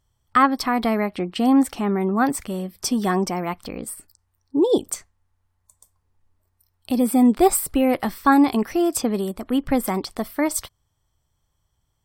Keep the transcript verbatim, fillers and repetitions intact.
Avatar director James Cameron once gave to young directors. Neat! It is in this spirit of fun and creativity that we present the first